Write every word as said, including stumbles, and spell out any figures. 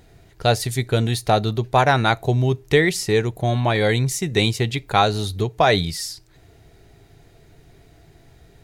classificando o estado do Paraná como o terceiro com a maior incidência de casos do país.